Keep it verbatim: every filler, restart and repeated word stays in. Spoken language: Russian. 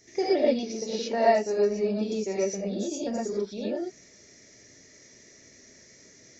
Правительство считает свое взаимодействие с комиссией конструктивным